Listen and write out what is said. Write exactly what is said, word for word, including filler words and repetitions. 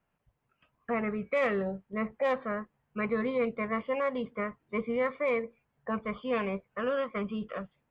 Para evitarlo, las casas, mayoría internacionalistas, decidió hacer concesiones a los defensistas.